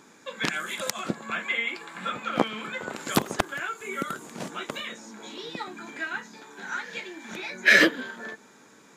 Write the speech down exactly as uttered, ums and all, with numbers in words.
Very good. I mean, the moon goes around the Earth like this. Gee, Uncle Gus, I'm getting dizzy.